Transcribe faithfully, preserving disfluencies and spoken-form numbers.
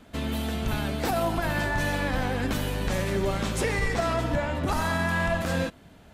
เข้ามาในวันที่